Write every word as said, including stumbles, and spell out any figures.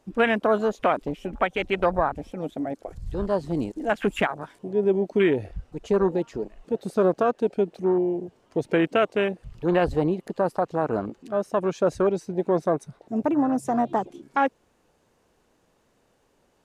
Până într-o zi toate și după aceea te doboară și nu se mai poate. De unde ați venit? De la Suceava. Gând de bucurie. Cu ce rugăciune? Pentru sănătate, pentru prosperitate. De unde ați venit? Cât a stat la rând? Am stat vreo șase ore, sunt din Constanța. În primul rând sănătate.